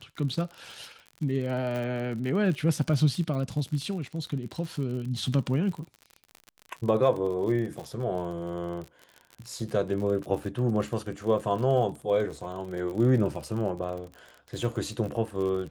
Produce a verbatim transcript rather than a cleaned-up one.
truc comme ça. Mais, euh, mais ouais, tu vois, ça passe aussi par la transmission et je pense que les profs euh, n'y sont pas pour rien, quoi. Bah grave, euh, oui, forcément. euh, Si t'as des mauvais profs et tout, moi je pense que tu vois, enfin non, ouais, j'en sais rien, mais euh, oui, oui, non, forcément, bah, euh, c'est sûr que si ton prof, euh,